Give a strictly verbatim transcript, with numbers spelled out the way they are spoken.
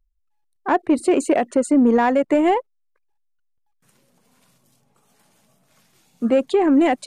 अब फिर से इसे अच्छे से मिला लेते हैं। देखिए हमने अच्छे